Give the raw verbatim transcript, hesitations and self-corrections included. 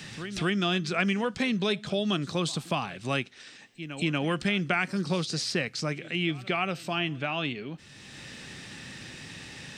Three million. I mean, we're paying Blake Coleman close to five. Like, you know, you know, we're paying Backlund close to six. Like, you've got to find value.